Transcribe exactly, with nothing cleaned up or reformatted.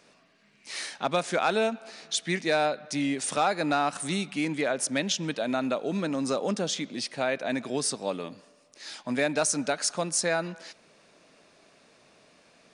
Aber für alle spielt ja die Frage nach, wie gehen wir als Menschen miteinander um in unserer Unterschiedlichkeit, eine große Rolle. Und während das in DAX-Konzernen